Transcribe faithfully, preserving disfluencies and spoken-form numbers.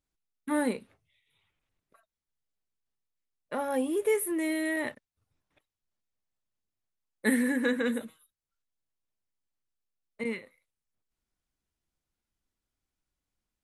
はい。ああ、いいですね。ええ。